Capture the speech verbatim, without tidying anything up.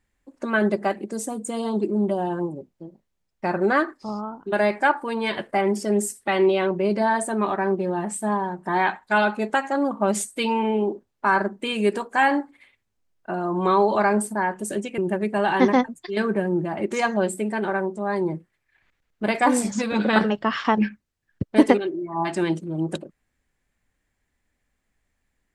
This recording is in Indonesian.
teman dekat itu saja yang diundang gitu. Karena Oh, mereka punya attention span yang beda sama orang dewasa. Kayak kalau kita kan hosting party gitu kan, eh, mau orang seratus aja kan. Tapi kalau anak kan dia udah enggak. Itu yang hosting kan orang tuanya. Mereka iya seperti cuma, pernikahan. cuma, ya, cuma, cuma